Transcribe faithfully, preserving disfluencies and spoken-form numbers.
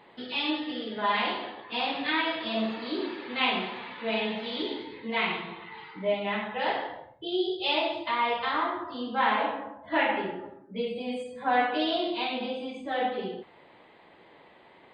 N T Y N I N E nine, twenty-nine. Then after T H I R T Y thirty. This is thirteen and this is thirty.